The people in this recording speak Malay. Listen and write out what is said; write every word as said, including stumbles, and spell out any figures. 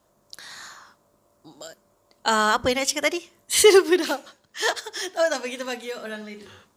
Uh, apa yang nak cakap tadi? Saya lupa dah. Tak apa, tak apa, kita bagi orang lain.